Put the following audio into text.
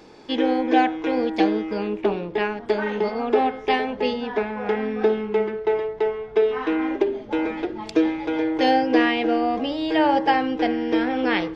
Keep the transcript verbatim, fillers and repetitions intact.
đi đô lót trôi từ cường trồng cao từng bộ lót trang pi bàn từ ngày bộ mi lô tâm tình ngày